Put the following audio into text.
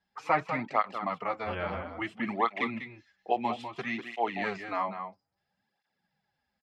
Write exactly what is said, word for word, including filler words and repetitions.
exciting times, my brother. Yeah. Uh, we've been working almost three, four years now.